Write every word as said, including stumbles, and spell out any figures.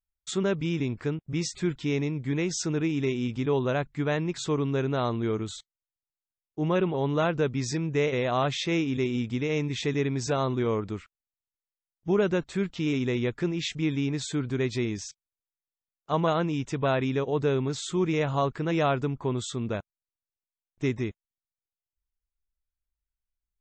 Suna Blinken, biz Türkiye'nin güney sınırı ile ilgili olarak güvenlik sorunlarını anlıyoruz. Umarım onlar da bizim DEAŞ ile ilgili endişelerimizi anlıyordur. Burada Türkiye ile yakın işbirliğini sürdüreceğiz. Ama an itibariyle odağımız Suriye halkına yardım konusunda, dedi.